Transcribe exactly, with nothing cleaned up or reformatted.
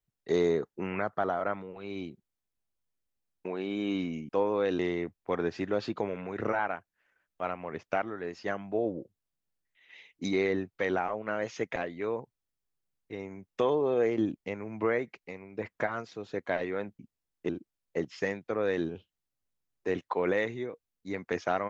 eh, una palabra muy, muy, todo el, eh, por decirlo así, como muy rara para molestarlo, le decían bobo. Y el pelado una vez se cayó en todo el, en un break, en un descanso, se cayó en el, el centro del, del colegio y empezaron